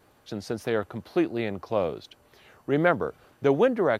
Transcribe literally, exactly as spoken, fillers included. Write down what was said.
since they are completely enclosed. Remember, the wind direction